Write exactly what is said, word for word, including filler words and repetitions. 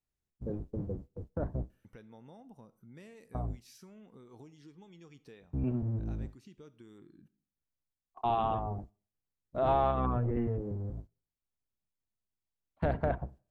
बिल्कुल, बिल्कुल। Pleinement membres, mais euh, हाँ, où ils sont euh, religieusement minoritaires, हम्म, avec aussi une période de... हाँ हाँ, ये ये ये